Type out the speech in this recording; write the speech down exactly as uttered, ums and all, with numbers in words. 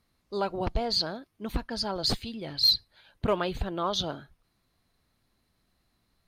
La guapesa no fa casar les filles, però mai fa nosa.